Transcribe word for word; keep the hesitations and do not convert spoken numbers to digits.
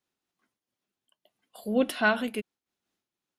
Rothaarige